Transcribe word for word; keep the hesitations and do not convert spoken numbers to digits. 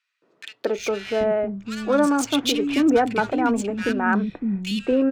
pretože uvedomila som si, že čím viac materiálnych vecí mám, tým